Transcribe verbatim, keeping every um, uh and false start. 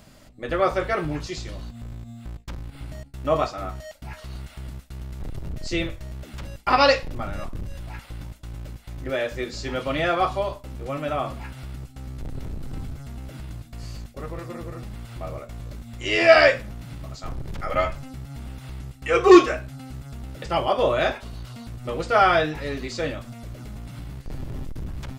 Me tengo que acercar muchísimo. No pasa nada. Sí. ¡Ah, vale! Vale, no. Iba a decir, si me ponía abajo, igual me daban. Corre, corre, corre, corre. Vale, vale. ¡Yeah! No pasa nada. ¡Cabrón! ¡Yo puta! Está guapo, ¿eh? Me gusta el, el diseño.